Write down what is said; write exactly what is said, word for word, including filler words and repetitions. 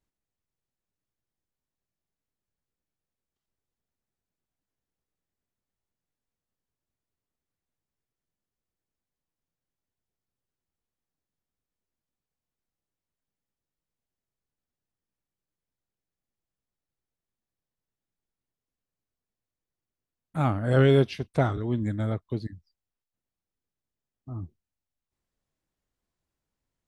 Ah, e avete accettato, quindi è andata così. Ah.